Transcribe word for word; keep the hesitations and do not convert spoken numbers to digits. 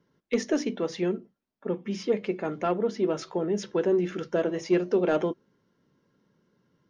Esta situación propicia que cántabros y vascones puedan disfrutar de cierto grado